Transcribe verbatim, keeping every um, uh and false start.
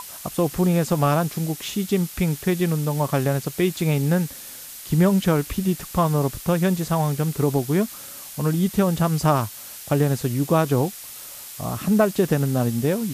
앞서 오프닝에서 말한 중국 시진핑 퇴진운동과 관련해서 베이징에 있는 김영철 피디 특파원으로부터 현지 상황 좀 들어보고요. 오늘 이태원 참사 관련해서 유가족 한 달째 되는 날인데요.